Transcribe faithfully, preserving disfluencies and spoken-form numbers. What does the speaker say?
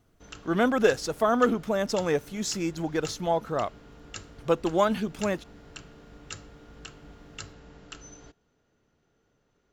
Remember this, a farmer who plants only a few seeds will get a small crop, but the one who plants